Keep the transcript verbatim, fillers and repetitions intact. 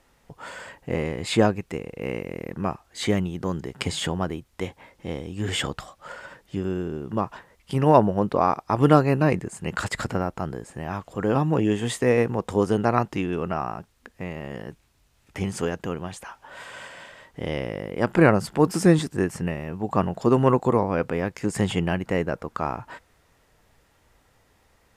えー、仕上げて、えー、まあ、試合に挑んで決勝まで行って、えー、優勝という、まあ、昨日はもう本当は危なげないですね、勝ち方だったんでですね、あ、これはもう優勝してもう当然だなというような、えー、テニスをやっておりました。えー、やっぱりあのスポーツ選手ってですね、僕あの子供の頃はやっぱり野球選手になりたいだとか、